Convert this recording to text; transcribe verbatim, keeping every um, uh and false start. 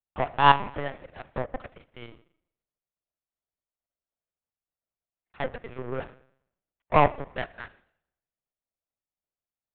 แต่การก็ยังเป็นปกติดีใครจะไปรู้ล่ะก็เป็นแบบนั้น